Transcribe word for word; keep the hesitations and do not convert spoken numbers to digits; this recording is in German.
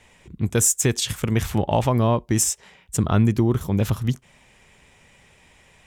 Und das zieht sich für mich von Anfang an bis zum Ende durch und einfach weiter.